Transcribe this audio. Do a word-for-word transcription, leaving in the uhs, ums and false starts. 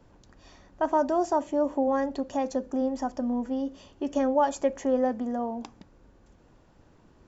But for those of you who want to catch a glimpse of the movie, you can watch the trailer below.